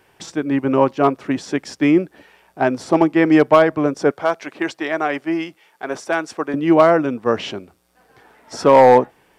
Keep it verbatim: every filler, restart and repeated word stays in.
Didn't even know John three sixteen. And someone gave me a Bible and said, Patrick, here's the N I V, and it stands for the New Ireland version. So